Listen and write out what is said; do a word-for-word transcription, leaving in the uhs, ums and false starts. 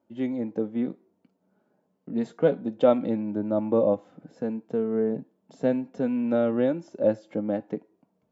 Beijing interview described the jump in the number of centenarians as dramatic.